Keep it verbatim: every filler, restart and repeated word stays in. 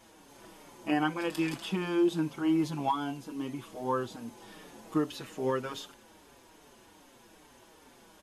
And I'm going to do twos and threes and ones and maybe fours and groups of four. Those